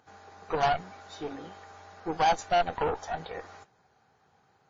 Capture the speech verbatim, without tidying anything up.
Glenn Healy, who was then a goaltender.